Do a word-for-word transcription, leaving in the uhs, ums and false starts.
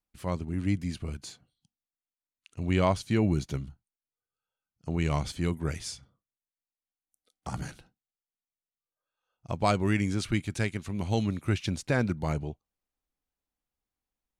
Father, we read these words, and we ask for your wisdom, and we ask for your grace. Amen. Our Bible readings this week are taken from the Holman Christian Standard Bible,